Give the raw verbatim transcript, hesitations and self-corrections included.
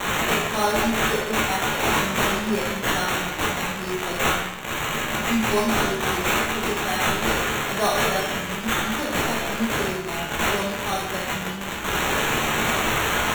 because he took the fact that he hit himself and he was like, he wanted to do it because I got the lesson. He took the fact that he killed himself.